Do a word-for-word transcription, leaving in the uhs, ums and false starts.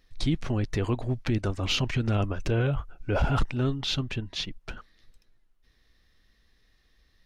Les équipes ont été regroupées dans un championnat amateur, le Heartland Championship.